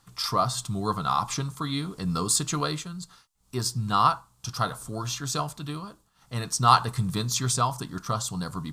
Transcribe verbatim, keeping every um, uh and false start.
trust more of an option for you in those situations is not to try to force yourself to do it. And it's not to convince yourself that your trust will never be